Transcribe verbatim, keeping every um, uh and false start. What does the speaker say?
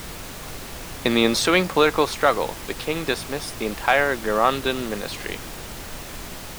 In the ensuing political struggle, the king dismissed the entire Girondin ministry.